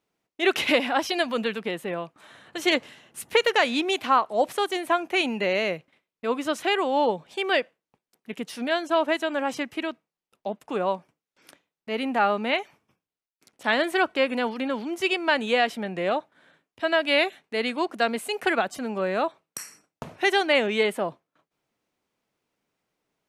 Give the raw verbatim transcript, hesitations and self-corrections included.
이렇게 하시는 분들도 계세요. 사실 스피드가 이미 다 없어진 상태인데 여기서 새로 힘을 이렇게 주면서 회전을 하실 필요 없고요. 내린 다음에 자연스럽게 그냥 우리는 움직임만 이해하시면 돼요. 편하게 내리고 그 다음에 싱크를 맞추는 거예요. 회전에 의해서